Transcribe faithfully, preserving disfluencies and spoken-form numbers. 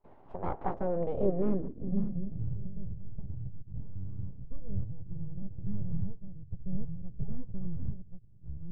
Pratat om det innan.